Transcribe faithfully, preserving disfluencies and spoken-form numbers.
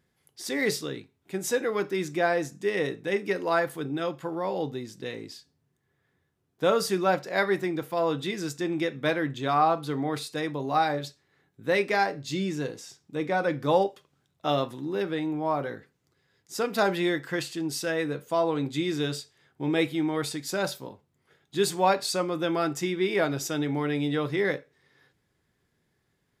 Seriously, consider what these guys did. They'd get life with no parole these days. Those who left everything to follow Jesus didn't get better jobs or more stable lives. They got Jesus. They got a gulp of living water. Sometimes you hear Christians say that following Jesus will make you more successful. Just watch some of them on T V on a Sunday morning and you'll hear it.